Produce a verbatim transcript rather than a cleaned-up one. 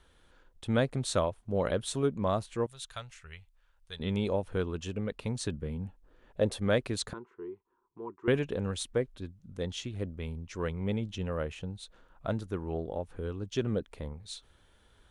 To make himself more absolute master of his country than any of her legitimate kings had been, and to make his country more dreaded and respected than she had been during many generations under the rule of her legitimate kings.